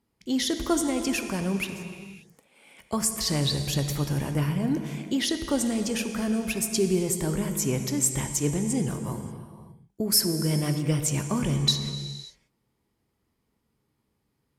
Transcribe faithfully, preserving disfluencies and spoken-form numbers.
i szybko znajdzie szukaną przez... Ostrzeże przed fotoradarem i szybko znajdzie szukaną przez Ciebie restaurację czy stację benzynową. Usługę Nawigacja Orange